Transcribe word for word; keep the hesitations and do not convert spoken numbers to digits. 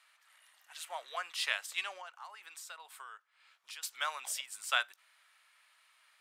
I just want one chest. You know what? I'll even settle for just melon seeds inside the...